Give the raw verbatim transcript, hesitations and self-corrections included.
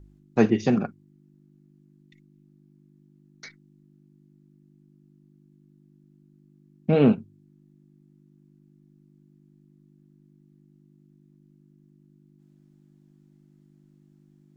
suggestion nggak? Hmm.